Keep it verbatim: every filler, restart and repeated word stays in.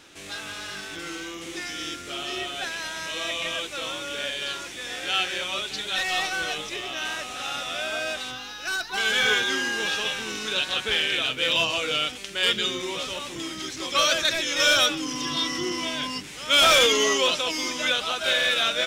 N'oublie pas, oh tendresse, la véroche tu l'attrapes. Mais nous on s'en fout d'attraper la vérole. Mais nous on s'en fout, tout ce qu'on veut c'est tirer un coup. Mais nous on s'en fout d'attraper la vérole.